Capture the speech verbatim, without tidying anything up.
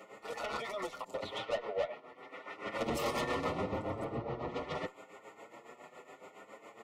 Detecting them as Professor strike away.